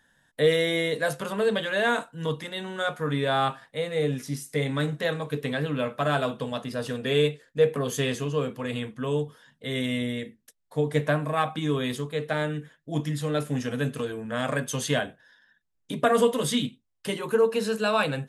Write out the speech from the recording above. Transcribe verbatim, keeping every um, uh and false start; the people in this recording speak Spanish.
Eh, las personas de mayor edad no tienen una prioridad en el sistema interno que tenga el celular para la automatización de, de procesos o de, por ejemplo, eh, co- qué tan rápido es o qué tan útil son las funciones dentro de una red social. Y para nosotros sí, que yo creo que esa es la vaina.